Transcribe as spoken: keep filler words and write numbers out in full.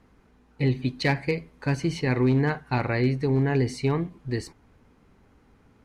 El fichaje casi se arruina a raíz de una lesión de Smith.